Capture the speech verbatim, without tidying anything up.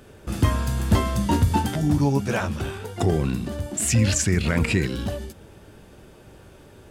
Puro drama con Circe Rangel.